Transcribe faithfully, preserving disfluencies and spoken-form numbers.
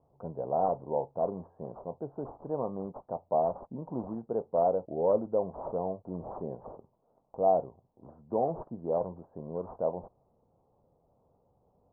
candelabro, o altar, o incenso. Uma pessoa extremamente capaz, inclusive prepara o óleo da unção do incenso. Claro, os dons que vieram do Senhor estavam